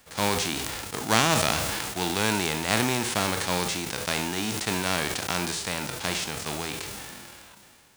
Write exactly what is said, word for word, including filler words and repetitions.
pharmacology, but rather will learn the anatomy and pharmacology that they need to know to understand the patient of the week.